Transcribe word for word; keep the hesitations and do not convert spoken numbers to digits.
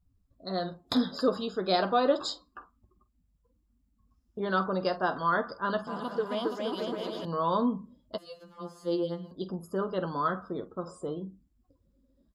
Um, so if you forget about it, you're not going to get that mark. And if you have the rest of the information wrong, if you have plus C in, you can still get a mark for your plus C.